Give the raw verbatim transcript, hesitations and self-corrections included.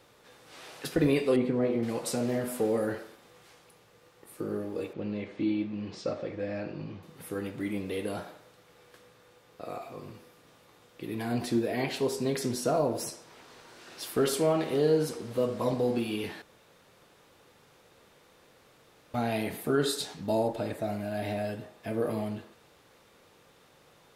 It's pretty neat though, you can write your notes on there for for like when they feed and stuff like that, and for any breeding data. Um, getting on to the actual snakes themselves. This first one is the Bumblebee. My first ball python that I had ever owned.